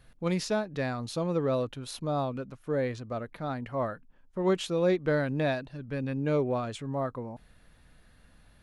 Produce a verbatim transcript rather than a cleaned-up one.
When he sat down, some of the relatives smiled at the phrase about a kind heart, for which the late baronet had been in no wise remarkable.